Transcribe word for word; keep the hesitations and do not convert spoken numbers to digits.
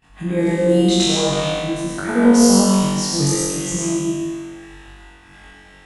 Near the aged warhead with incredible softness whispered his name.